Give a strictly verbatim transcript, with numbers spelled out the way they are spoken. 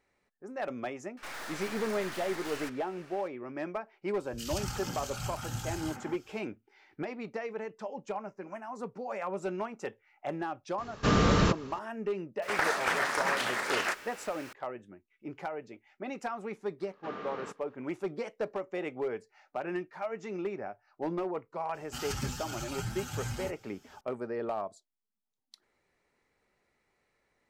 Isn't that amazing? You see, even when David was a young boy, remember, he was anointed by the prophet Samuel to be king. Maybe David had told Jonathan, when I was a boy, I was anointed. And now Jonathan was reminding David of what God had said. That's so encouraging. encouraging. Many times we forget what God has spoken. We forget the prophetic words. But an encouraging leader will know what God has said to someone and will speak prophetically over their lives.